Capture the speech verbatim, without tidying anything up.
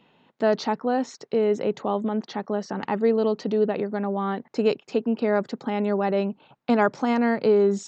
The checklist is a twelve month checklist on every little to-do that you're going to want to get taken care of to plan your wedding. And our planner is